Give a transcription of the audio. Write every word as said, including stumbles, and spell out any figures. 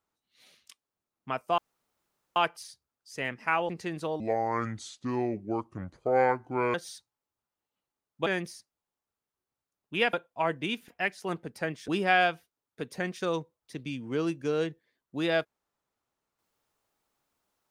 My thoughts, Sam Howell's line still work in progress. But we have our defense excellent potential. We have potential to be really good. We have